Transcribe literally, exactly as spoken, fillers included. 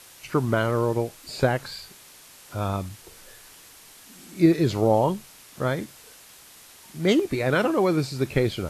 extramarital sex um, is wrong, right? Maybe, and I don't know whether this is the case or not.